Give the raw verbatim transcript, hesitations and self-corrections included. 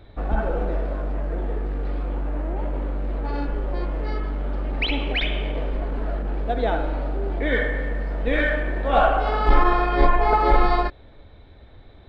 Très bien. Une, deux, trois.